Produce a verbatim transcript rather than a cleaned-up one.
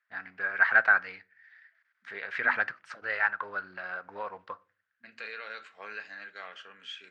يعني برحلات عادية، في في إمم. رحلات اقتصادية يعني جوّه ال جوّه أوروبا. أنت إيه رأيك في حوار إن إحنا نرجع على شرم الشيخ؟